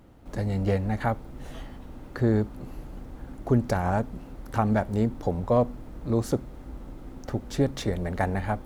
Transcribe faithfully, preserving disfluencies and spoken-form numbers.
ใจเย็นๆนะครับคือคุณจ๋าทำแบบนี้ผมก็รู้สึกถูกเชือดเฉือนเหมือนกันนะครับ